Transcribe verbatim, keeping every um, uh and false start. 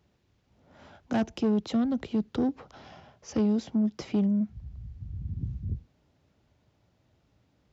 Гадкий утенок ютуб, союзмультфильм.